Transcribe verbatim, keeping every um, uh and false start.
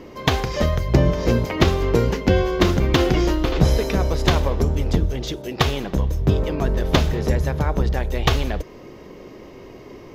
It's the copper stopper, rootin', tootin', shootin' cannibal, eating motherfuckers as if I was Doctor Hannibal.